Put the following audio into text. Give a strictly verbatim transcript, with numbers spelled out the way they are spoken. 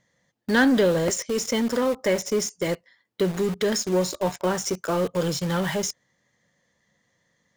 Nonetheless, his central thesis that the Buddha was of classical origin has